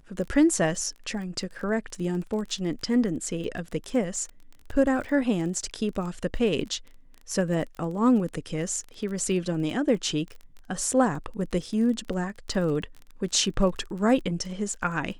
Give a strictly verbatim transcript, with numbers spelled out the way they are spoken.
The princess, trying to correct the unfortunate tendency of the kiss, put out her hands to keep off the page, so that, along with the kiss, he received on the other cheek a slap with the huge black toad, which she poked right into his eye.